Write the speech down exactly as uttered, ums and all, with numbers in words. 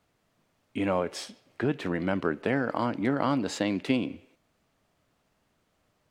you know, it's good to remember they're on, you're on the same team.